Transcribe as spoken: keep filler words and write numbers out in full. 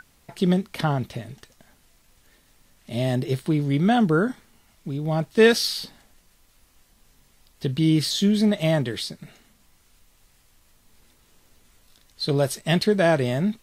document content. And if we remember, we want this to be Susan Anderson. So let's enter that in